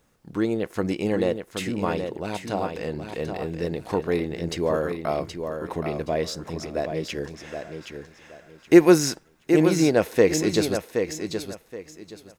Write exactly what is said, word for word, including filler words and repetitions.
bringing it from the internet from to the my internet laptop, to my and, laptop and, and, and then incorporating and, it into, and our, uh, into our recording uh, device and things of that nature. Things of that nature. It was it an was easy enough fix. It just was fixed. It just was fixed. It just was.